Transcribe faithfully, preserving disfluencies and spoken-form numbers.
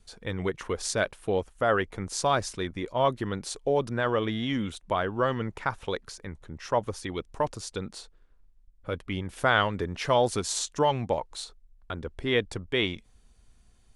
in which were set forth very concisely the arguments ordinarily used by Roman Catholics in controversy with Protestants, had been found in Charles's strong box, and appeared to be